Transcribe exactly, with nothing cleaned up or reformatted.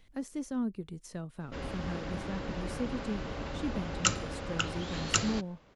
As this argued itself out for her with rapid lucidity, she bent and kissed Rosie once more.